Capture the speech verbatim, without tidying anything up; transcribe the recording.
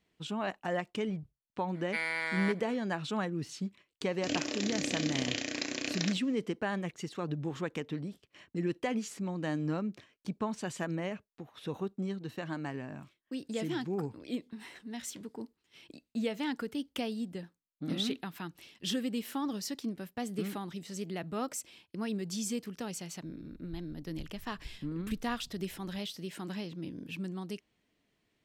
à laquelle il pendait une médaille en argent, elle aussi, qui avait appartenu à sa mère. Ce bijou n'était pas un accessoire de bourgeois catholique, mais le talisman d'un homme qui pense à sa mère pour se retenir de faire un malheur. Oui, il y avait un beau. Merci beaucoup. Il y avait un côté caïd. Mmh. Chez, enfin, je vais défendre ceux qui ne peuvent pas se défendre. Mmh. Il faisait de la boxe et moi, il me disait tout le temps, et ça, ça même me donnait le cafard. Mmh. Plus tard, je te défendrai, je te défendrai. Mais je me demandais